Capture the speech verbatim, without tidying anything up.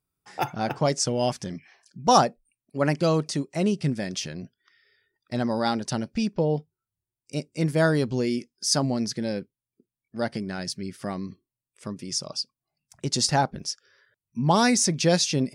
uh, quite so often. But when I go to any convention and I'm around a ton of people, I- invariably someone's going to recognize me from, from Vsauce. It just happens. My suggestion